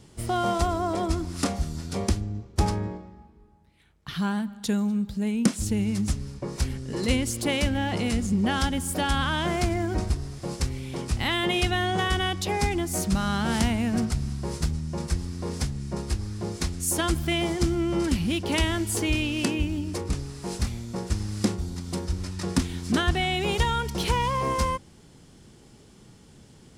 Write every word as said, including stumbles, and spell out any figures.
Hot tone places, Liz Taylor is not his style, and even Lana Turner smile. Something he can't see. My baby don't care.